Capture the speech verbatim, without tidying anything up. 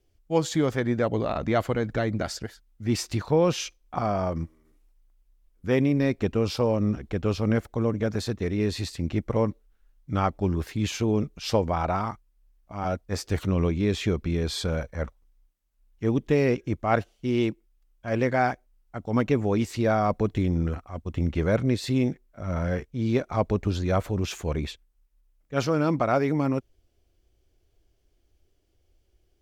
πώς υιοθετείται από τα διαφορετικά industries? Δυστυχώς α, δεν είναι και τόσο, και τόσο εύκολο για τις εταιρείες στην Κύπρο να ακολουθήσουν σοβαρά α, τις τεχνολογίες οι οποίες έρχονται. Και ούτε υπάρχει, θα έλεγα, ακόμα και βοήθεια από την, από την κυβέρνηση α, ή από τους διάφορους φορείς. Πιάσω ένα παράδειγμα.